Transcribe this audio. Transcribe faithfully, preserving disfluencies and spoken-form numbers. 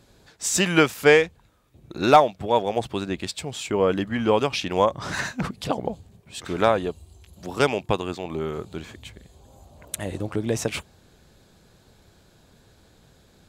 S'il le fait, là on pourra vraiment se poser des questions sur les build orders chinois. Oui, clairement. Puisque là, il n'y a vraiment pas de raison de l'effectuer. Et donc le Glacial